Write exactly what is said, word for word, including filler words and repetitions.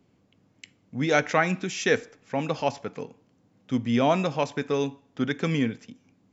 We are trying to shift from the hospital to beyond the hospital to the community.